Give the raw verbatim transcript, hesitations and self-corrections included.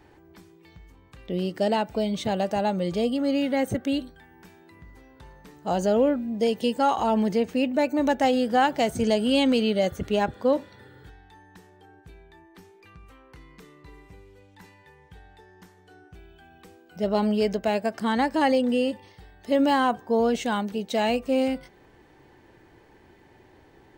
तो ये कल आपको इंशाल्लाह ताला मिल जाएगी मेरी रेसिपी, और ज़रूर देखिएगा और मुझे फीडबैक में बताइएगा कैसी लगी है मेरी रेसिपी आपको। जब हम ये दोपहर का खाना खा लेंगे फिर मैं आपको शाम की चाय के